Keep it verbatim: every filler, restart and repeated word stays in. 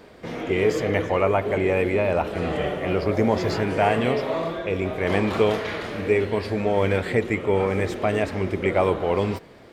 que es mejorar la calidad de vida de la gente. En los últimos sesenta años el incremento del consumo energético en España se ha multiplicado por once.